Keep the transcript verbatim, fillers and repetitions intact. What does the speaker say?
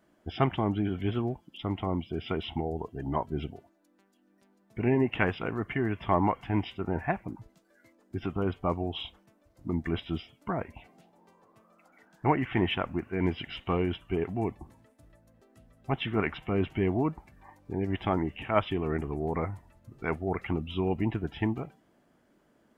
And sometimes these are visible, sometimes they're so small that they're not visible. But in any case, over a period of time, what tends to then happen is that those bubbles and blisters break. And what you finish up with then is exposed bare wood. Once you've got exposed bare wood, then every time you cast your lure into the water, that water can absorb into the timber